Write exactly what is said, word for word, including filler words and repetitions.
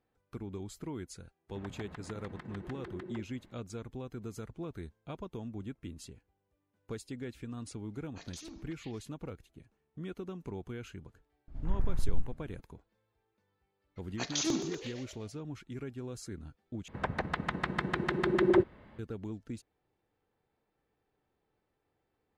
Трудоустроиться, получать заработную плату и жить от зарплаты до зарплаты, а потом будет пенсия. Постигать финансовую грамотность пришлось на практике, методом проб и ошибок. Ну а по всем по порядку. В девятнадцать лет я вышла замуж и родила сына. Уч... Это был тысяч...